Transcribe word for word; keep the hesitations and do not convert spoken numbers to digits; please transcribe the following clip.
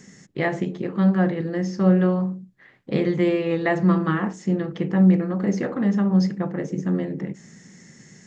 Y así que Juan Gabriel no es solo el de las mamás, sino que también uno creció con esa música precisamente.